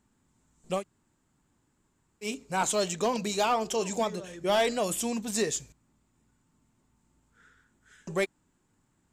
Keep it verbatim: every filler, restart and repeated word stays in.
Don't you now, sir, you're gonna be. I don't told you. You want to. You already know. Assume the position. Break.